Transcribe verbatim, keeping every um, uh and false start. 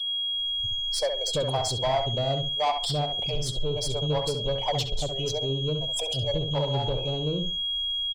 said Mister Constable, knocking at the pace with Mister Brooks and catching his reason, and thinking of it all happening.